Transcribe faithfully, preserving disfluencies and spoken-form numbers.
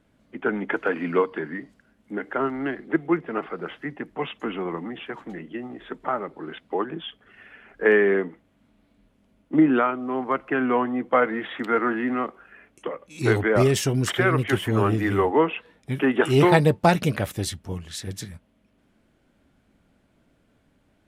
ήταν η καταλληλότερη να κάνουν. Δεν μπορείτε να φανταστείτε πόσες πεζοδρομίες έχουν γίνει σε πάρα πολλές πόλεις. Ε, Μιλάνο, Βαρκελόνη, Παρίσι, Βερολίνο. Οι βέβαια, οποίες όμως ξέρω ποιος είναι ο αντίλογος. Και γι' αυτό... Είχαν πάρκινγκ αυτές οι πόλεις, έτσι.